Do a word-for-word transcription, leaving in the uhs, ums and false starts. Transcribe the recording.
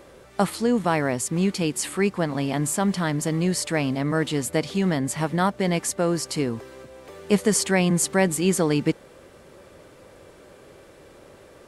A flu virus mutates frequently and sometimes a new strain emerges that humans have not been exposed to. If the strain spreads easily between